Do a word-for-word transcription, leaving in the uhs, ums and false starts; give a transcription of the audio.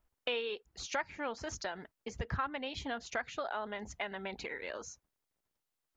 A structural system is the combination of structural elements and their materials.